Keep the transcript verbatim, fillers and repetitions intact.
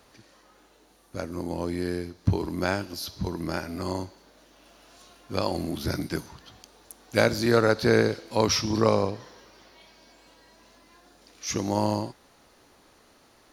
برنامه‌های پرمغز، پرمعنا و آموزنده بود. در زیارت عاشورا شما